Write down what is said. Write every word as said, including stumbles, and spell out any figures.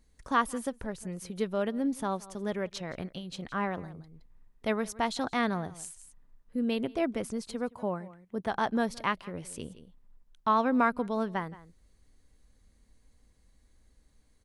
classes of persons who devoted themselves to literature in ancient Ireland. There were special annalists, who made it their business to record, with the utmost accuracy, all remarkable events